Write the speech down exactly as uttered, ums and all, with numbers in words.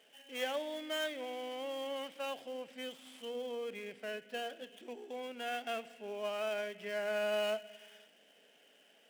يوم ينفخ في الصور فتأتون أفواجا